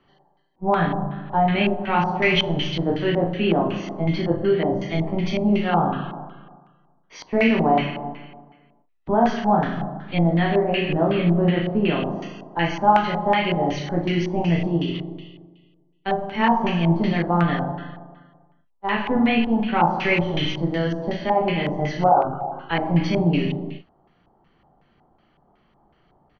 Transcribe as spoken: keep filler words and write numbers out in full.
one. I make prostrations to the Buddha fields and to the Buddhas and continued on. Straightway. Blessed one, in another eight million Buddha fields, I saw Tathagatas producing the deed of passing into nirvana. After making prostrations to those Tathagatas as well, I continued.